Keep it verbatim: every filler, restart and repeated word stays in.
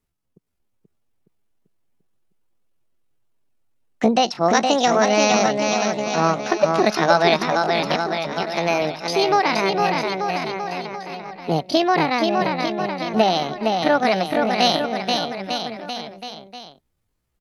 근데 저 같은 경우는 어 컴퓨터로 작업을 작업을 작업을 저는 필모라라는 네 필모라라는 네 프로그램을 쓰는데